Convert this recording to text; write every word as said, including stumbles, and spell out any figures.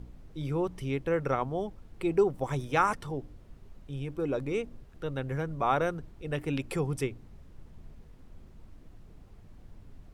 इहो थिएटर ड्रामो केॾो वाहियात हो। इएं पियो लॻे त नंढड़नि ॿारनि इन खे लिखियो हुजे।